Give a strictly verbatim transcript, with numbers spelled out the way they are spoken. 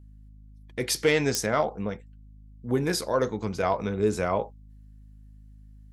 expand this out, and like when this article comes out, and it is out,